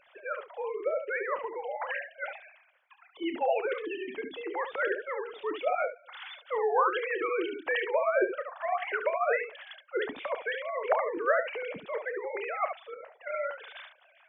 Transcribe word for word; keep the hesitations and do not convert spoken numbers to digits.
Keep all M Ps and T four seconds over to switch side. Work any ability to stabilize across your body. Putting something in one direction, something going the opposite.